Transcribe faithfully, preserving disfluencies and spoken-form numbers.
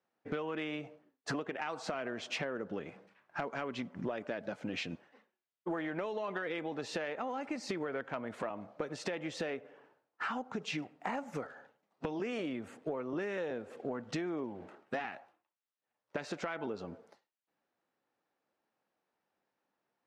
ability to look at outsiders charitably. How, how would you like that definition? Where you're no longer able to say, oh, I can see where they're coming from, but instead you say, how could you ever believe or live or do that? That's the tribalism.